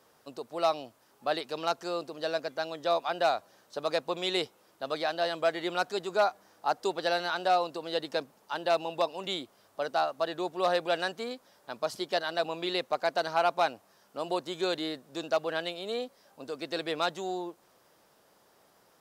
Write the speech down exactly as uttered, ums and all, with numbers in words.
untuk pulang balik ke Melaka untuk menjalankan tanggungjawab anda sebagai pemilih. Dan bagi anda yang berada di Melaka juga, atur perjalanan anda untuk menjadikan anda membuang undi pada pada dua puluh hari bulan nanti, dan pastikan anda memilih Pakatan Harapan nombor tiga di Dun Tabun Haning ini untuk kita lebih maju